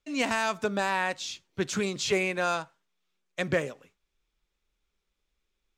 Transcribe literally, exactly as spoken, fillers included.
you have the match between Shayna and Bayley.